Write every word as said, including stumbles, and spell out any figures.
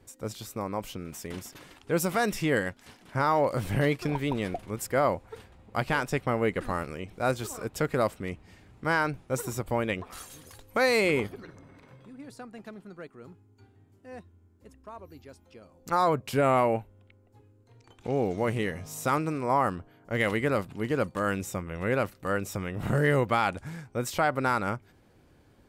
That's just not an option, it seems. There's a vent here. How very convenient. Let's go. I can't take my wig, apparently. That's just... It took it off me. Man, that's disappointing. Hey! You hear something coming from the break room? Eh, it's probably just Joe. Oh, Joe. Oh, what here? Sound an alarm. Okay, we gotta we gotta burn something. We gotta burn something real bad. Let's try banana.